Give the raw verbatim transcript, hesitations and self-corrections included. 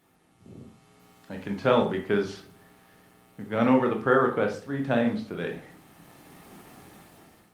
I can tell because we've gone over the prayer requests three times today.